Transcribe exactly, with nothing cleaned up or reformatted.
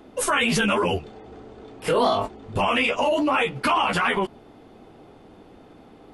Freddy's in the room. Cool. Bonnie, oh my god, I will...